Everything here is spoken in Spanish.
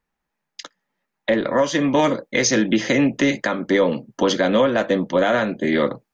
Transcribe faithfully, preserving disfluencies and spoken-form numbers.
El Rosenborg es el vigente campeón, pues ganó la temporada anterior.